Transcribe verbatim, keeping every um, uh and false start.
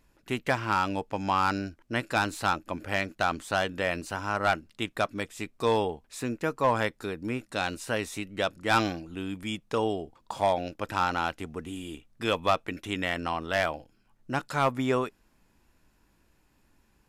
ที่จะหางบประมาณในการสร้างกำแพงตามชายแดนสหรัฐติดกับเม็กซิโกซึ่งจะก่อให้เกิดมีการใช้สิทธิ์ยับยั้งหรือวีโตของประธานาธิบดีเกือบว่าเป็นที่แน่นอนแล้วนักข่าว วี โอ